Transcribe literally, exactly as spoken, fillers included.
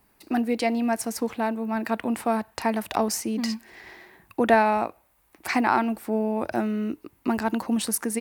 Man wird ja niemals was hochladen, wo man gerade unvorteilhaft aussieht. Mhm. Oder, keine Ahnung, wo ähm, man gerade ein komisches Gesicht